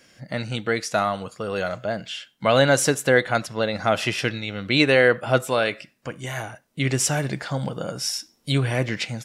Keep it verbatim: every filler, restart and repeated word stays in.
and he breaks down with Lily on a bench. Marlena sits there contemplating how she shouldn't even be there. Hud's like, but yeah, you decided to come with us. You had your chance